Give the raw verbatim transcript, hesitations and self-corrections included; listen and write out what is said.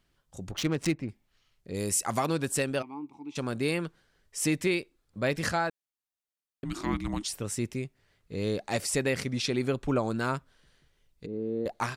אנחנו פוגשים את סיטי. עברנו את דצמבר, עברנו את החודש המדהים, סיטי, בית אחד, בכלל למונצ'סטר סיטי, ההפסד היחידי של ליברפול העונה,